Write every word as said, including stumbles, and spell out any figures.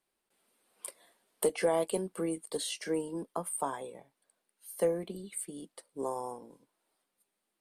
The dragon breathed a stream of fire thirty feet long.